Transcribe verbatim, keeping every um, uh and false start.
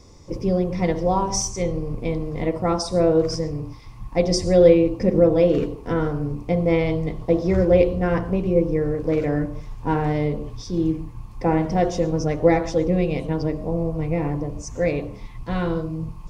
feeling kind of lost and, and at a crossroads, and I just really could relate. Um, and then a year late, not maybe a year later, uh, he got in touch and was like, we're actually doing it. And I was like, oh my God, that's great. Um,